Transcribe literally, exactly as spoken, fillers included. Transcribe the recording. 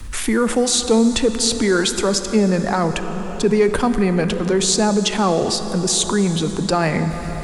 Fearful stone-tipped spears thrust in and out, to the accompaniment of their savage howls and the screams of the dying.